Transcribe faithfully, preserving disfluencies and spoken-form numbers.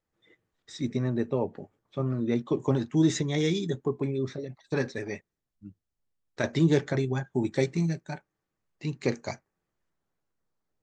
Sí, tienen de todo, po. Son de ahí, con, con el, tú diseñas ahí y después puedes usar la impresora tres D. Está Tinkercad igual, ubicáis Tinkercad. Tinkercad.